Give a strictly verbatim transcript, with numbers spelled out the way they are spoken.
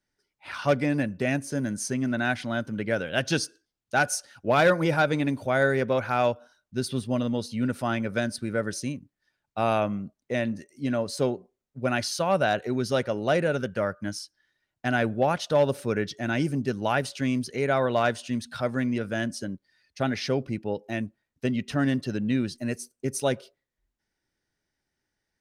hugging and dancing and singing the national anthem together. That just, that's, why aren't we having an inquiry about how this was one of the most unifying events we've ever seen? Um, and, you know, so when I saw that, it was like a light out of the darkness. And I watched all the footage, and I even did live streams, eight hour live streams covering the events and trying to show people. And then you turn into the news, and it's, it's like,